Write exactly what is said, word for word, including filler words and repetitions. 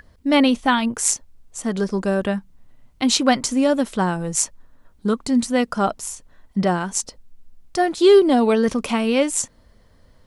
"Many thanks," said little Gerda, and she went to the other flowers, looked into their cups, and asked, "Don't you know where little Kay is?"